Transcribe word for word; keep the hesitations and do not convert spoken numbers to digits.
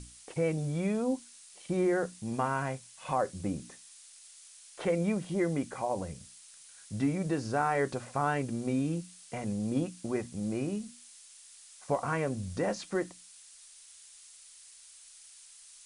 Can you hear my heartbeat? Can you hear me calling? Do you desire to find me and meet with me? For I am desperate